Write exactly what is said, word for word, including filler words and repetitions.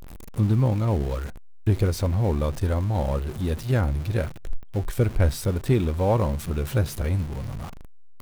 Under många år lyckades han hålla Tiramar i ett järngrepp och förpestade tillvaron för de flesta invånarna.